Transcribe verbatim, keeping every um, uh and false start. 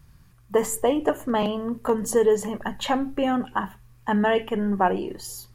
The state of Maine considers him a champion of American values.